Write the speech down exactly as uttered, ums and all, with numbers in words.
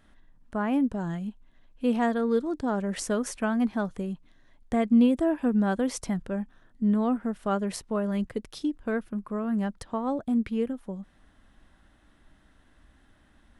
By and by, he had a little daughter so strong and healthy that neither her mother's temper nor her father's spoiling could keep her from growing up tall and beautiful.